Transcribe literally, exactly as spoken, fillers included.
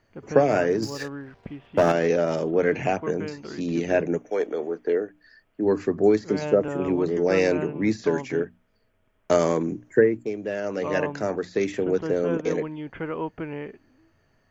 surprised by uh, what had happened. He had an appointment with her. He worked for Boyce Construction. And, uh, he was a land researcher. Um, Trey came down. They um, had a conversation with him. And when it, you try to open it,